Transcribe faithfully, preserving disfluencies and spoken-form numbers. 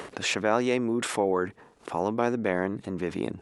The Chevalier moved forward, followed by the Baron and Vivian.